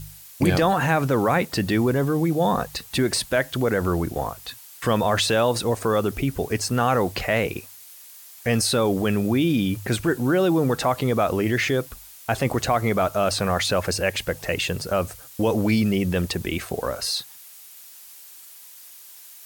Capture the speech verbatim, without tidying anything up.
We yep. don't have the right to do whatever we want, to expect whatever we want from ourselves or for other people. It's not okay. And so when we, because really when we're talking about leadership, I think we're talking about us and our selfish expectations of what we need them to be for us.